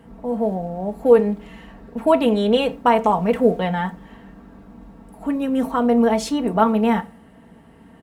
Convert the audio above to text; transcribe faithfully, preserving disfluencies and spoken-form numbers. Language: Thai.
โอ้โหคุณพูดอย่างนี้นี่ไปต่อไม่ถูกเลยนะคุณยังมีความเป็นมืออาชีพอยู่บ้างไหมเนี่ย